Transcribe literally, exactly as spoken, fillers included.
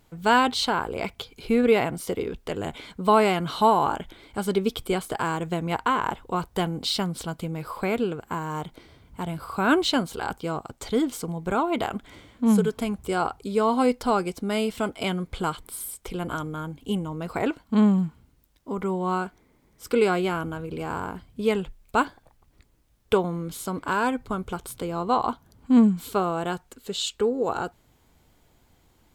värd kärlek, hur jag än ser ut eller vad jag än har. Alltså det viktigaste är vem jag är och att den känslan till mig själv är, är en skön känsla, att jag trivs och mår bra i den. Mm. Så då tänkte jag, jag har ju tagit mig från en plats till en annan inom mig själv. Mm. Och då skulle jag gärna vilja hjälpa de som är på en plats där jag var. Mm. För att förstå att